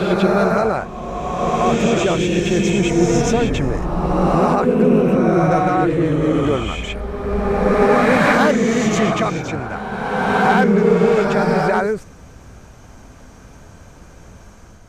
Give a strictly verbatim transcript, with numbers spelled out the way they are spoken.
ki, mən hələ altmış yaşını keçmiş bir insan kimi haqqın hüququnda dair birliğini görməmişim. Hər biri çirkab içində, hər biri bu ölkənin zəli